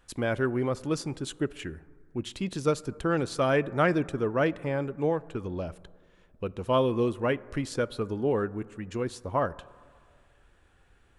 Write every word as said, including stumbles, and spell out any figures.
this matter we must listen to Scripture, which teaches us to turn aside neither to the right hand nor to the left, but to follow those right precepts of the Lord which rejoice the heart.